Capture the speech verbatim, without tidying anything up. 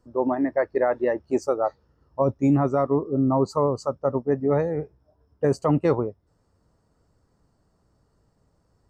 दो महीने का किराया दिया इक्कीस हज़ार और तीन हज़ार नौ सौ सत्तर रुपये जो है टेस्टों के हुए।